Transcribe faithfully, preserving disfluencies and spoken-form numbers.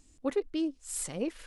Would it be safe?